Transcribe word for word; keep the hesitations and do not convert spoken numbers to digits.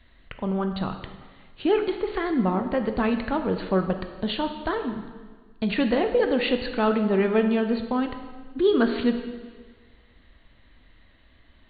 on one chart. Here is the sandbar that the tide covers for but a short time. And should there be other ships crowding the river near this point, we must slip